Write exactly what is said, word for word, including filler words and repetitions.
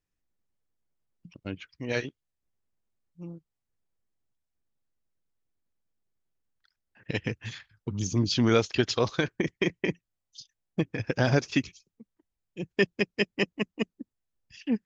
E aí? O bizim için biraz kötü oldu. Erkek.